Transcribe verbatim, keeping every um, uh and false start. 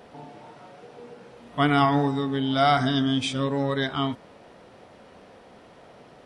ونعوذ بالله من شرور أنفسنا